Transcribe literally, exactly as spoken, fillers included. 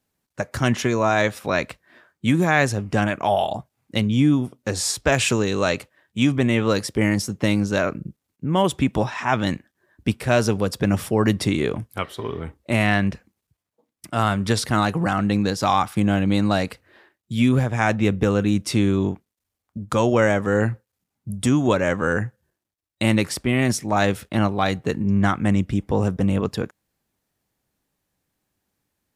the country life. Like, you guys have done it all. And you especially, like, you've been able to experience the things that most people haven't because of what's been afforded to you. Absolutely. And um, just kind of like rounding this off, you know what I mean? Like, you have had the ability to go wherever, do whatever, and experience life in a light that not many people have been able to